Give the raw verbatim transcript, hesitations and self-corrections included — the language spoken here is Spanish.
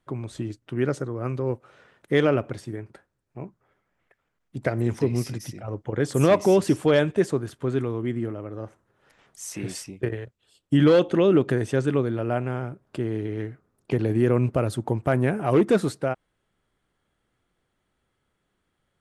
como si estuviera saludando él a la presidenta, ¿no? Y también fue Sí, muy sí, sí. criticado por eso. No me Sí, acuerdo sí, si sí. fue antes o después de lo de Ovidio, la verdad. Sí, sí. Este, y lo otro, lo que decías de lo de la lana que, que le dieron para su compañía, ahorita eso está